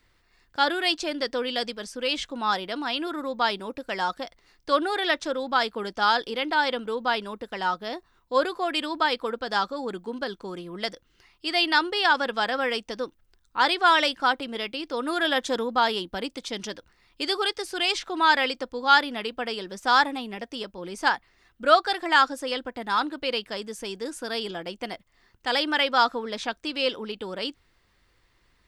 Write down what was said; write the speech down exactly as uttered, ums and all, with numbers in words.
கரூரைச் சேர்ந்த தொழிலதிபர் சுரேஷ்குமாரிடம் ஐநூறு ரூபாய் நோட்டுகளாக தொன்னூறு லட்சம் ரூபாய் கொடுத்தால் இரண்டாயிரம் ரூபாய் நோட்டுகளாக ஒரு கோடி ரூபாய் கொடுப்பதாக ஒரு கும்பல் கூறியுள்ளது. இதை நம்பி அவர் வரவழைத்ததும் அரிவாளை காட்டி மிரட்டி தொன்னூறு லட்சம் ரூபாயை பறித்துச் சென்றதும் இதுகுறித்து சுரேஷ்குமார் அளித்த புகாரின் அடிப்படையில் விசாரணை நடத்திய போலீசார் புரோக்கர்களாக செயல்பட்ட நான்கு பேரை கைது செய்து சிறையில் அடைத்தனர். தலைமறைவாக உள்ள சக்திவேல் உள்ளிட்டோரை